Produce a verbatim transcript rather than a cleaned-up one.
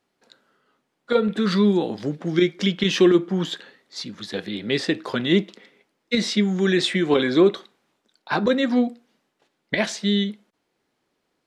Comme toujours, vous pouvez cliquer sur le pouce si vous avez aimé cette chronique et si vous voulez suivre les autres, abonnez-vous. Merci.